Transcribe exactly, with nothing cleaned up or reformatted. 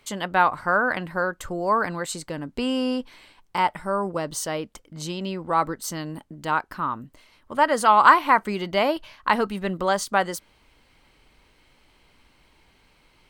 about her and her tour and where she's going to be at her website, jeannie robertson dot com. Well, that is all I have for you today. I hope you've been blessed by this